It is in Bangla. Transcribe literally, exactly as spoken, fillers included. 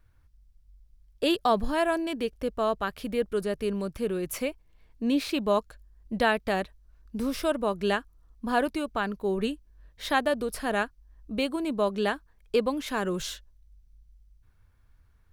এই অভয়ারণ্যে দেখতে পাওয়া পাখিদের প্রজাতির মধ্যে রয়েছে নিশি বক, ডার্টার, ধূসর বগলা, ভারতীয় পানকৌড়ি, সাদা দোছারা, বেগুনি বগলা এবং সারস।